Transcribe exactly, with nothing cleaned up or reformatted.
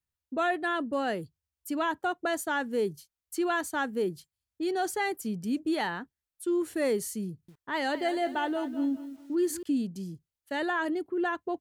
Burna Boy, Tiwa Tope Savage, Tiwa Savage, Innocent Idibia, Two-Face, Ayọ̀délé Balógun, Wizkid, Fẹlá Aníkúlápó